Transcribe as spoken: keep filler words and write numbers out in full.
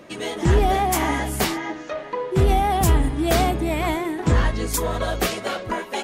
Yeah, yeah, yeah, yeah. I just wanna be the